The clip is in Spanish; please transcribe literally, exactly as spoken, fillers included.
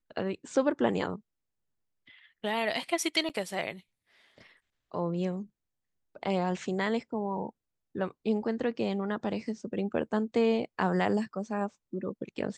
Ay, súper planeado, Claro, es que así tiene que ser. obvio. Eh, al final es como, lo, yo encuentro que en una pareja es súper importante hablar las cosas a futuro, porque o